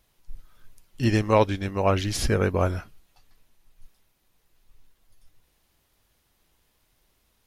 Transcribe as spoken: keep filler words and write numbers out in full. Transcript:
Il est mort d'une hémorragie cérébrale.